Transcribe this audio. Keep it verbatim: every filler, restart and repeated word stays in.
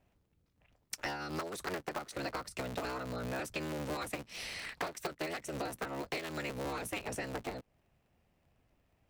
Ää, mä uskon, että kaksituhattakaksikymmentä tulee olemaan myöskin mun vuosi. kaksituhattayhdeksäntoista on ollut elämäni vuosi ja sen takia